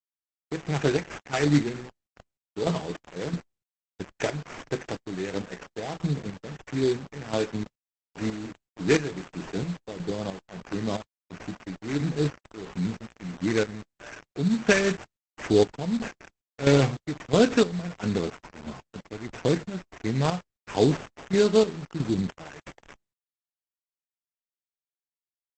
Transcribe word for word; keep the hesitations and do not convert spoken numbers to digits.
mit einer sechsteiligen Burnout-Reihe mit ganz spektakulären Experten und ganz vielen Inhalten, die sehr, sehr wichtig sind, weil Burnout ein Thema im Prinzip gegeben ist, in jedem Umfeld vorkommt. Äh, geht heute um ein anderes Thema. Und zwar geht heute um das Thema Haustiere und Gesundheit.